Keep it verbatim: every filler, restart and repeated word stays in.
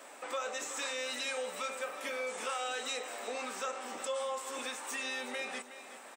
Pas d'essayer, on veut faire que grailler. On nous a tout le temps sous-estimé.